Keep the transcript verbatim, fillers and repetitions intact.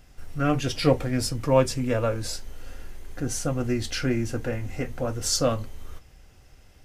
Now I'm just dropping in some brighter yellows because some of these trees are being hit by the sun.